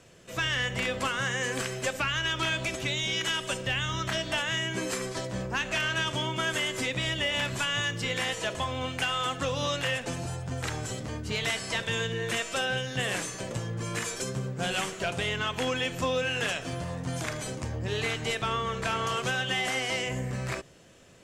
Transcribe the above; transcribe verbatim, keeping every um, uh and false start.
Find your wine, you find a working cane up and down the line. I got a woman and she really fine. She let the bone down rolling. She let the mullet full. Långt ben av bully full. Let the bone down rolling.